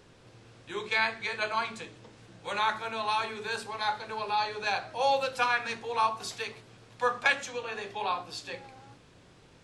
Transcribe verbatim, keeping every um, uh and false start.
You can't get anointed. We're not going to allow you this. We're not going to allow you that. All the time they pull out the stick. Perpetually they pull out the stick.